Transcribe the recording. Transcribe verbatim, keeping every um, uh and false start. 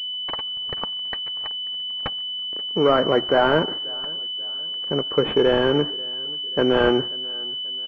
Right, like that. Kind of push it in, and then